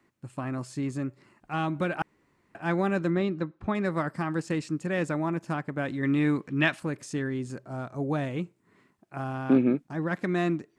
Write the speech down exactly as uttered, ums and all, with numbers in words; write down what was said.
the final season. Um, but I, I wanted the main, the point of our conversation today is I want to talk about your new Netflix series, uh, Away. Uh, mm-hmm. I recommend